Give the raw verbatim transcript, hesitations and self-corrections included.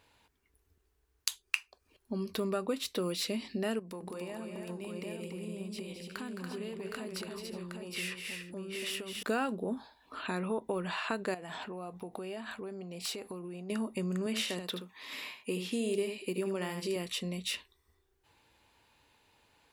Omutumba gw'ekitookye nari bogoya gwine endeere nyingi kandi nigureebeka gye omu maisho. Omu maisho gaagwo hariho oruhagara rwa bogoya rw'eminekye orwineho eminwa eshatu ehiire eri omu rangi ya kinekye.